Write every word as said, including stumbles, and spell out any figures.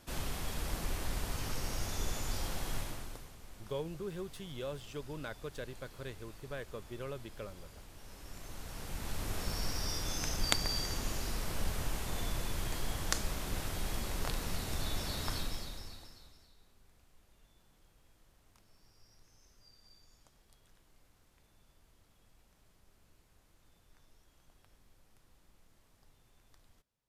गौंडू ହେଉଛି ୟସ୍ ଯୋଗୁଁ ନାକ ଚାରିପାଖରେ ହେଉଥିବା ଏକ ବିରଳ ବିକଳାଙ୍ଗତା।